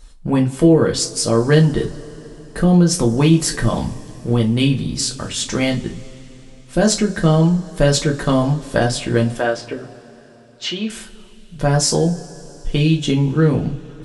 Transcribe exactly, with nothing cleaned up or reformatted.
when forests are rended. Come as the waves come when navies are stranded. Faster come, faster come, faster and faster. Chief, vassal, page and groom,